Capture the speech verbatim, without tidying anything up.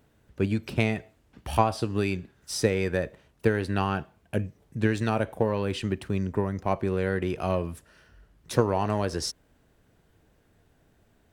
but you can't possibly say that there is not a there's not a correlation between growing popularity of Toronto as a